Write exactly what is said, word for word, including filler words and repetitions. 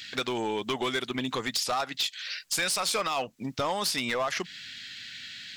do, do goleiro do Milinkovic-Savic, sensacional. Então, assim, eu acho